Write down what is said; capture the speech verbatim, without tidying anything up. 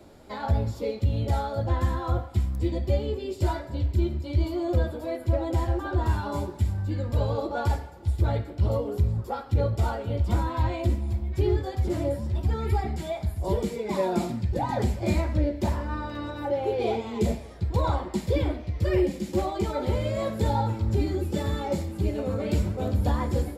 Out and shake it all about. Do the baby shark, do do do do. Those are words coming out of my mouth. Do the robot, strike a pose, rock your body in time. Do the twist, it goes like this. Oh yeah, everybody. One, two, three, roll your hands up to the side, skin a ring from side to